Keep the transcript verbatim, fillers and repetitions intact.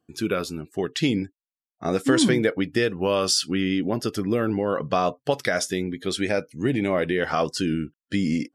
in two thousand fourteen. Uh, the first mm. thing that we did was we wanted to learn more about podcasting because we had really no idea how to be